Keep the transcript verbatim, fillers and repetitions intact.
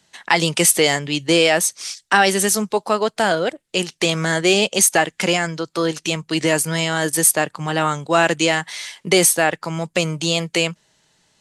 alguien que esté dando ideas. A veces es un poco agotador el tema de estar creando todo el tiempo ideas nuevas, de estar como a la vanguardia, de estar como pendiente.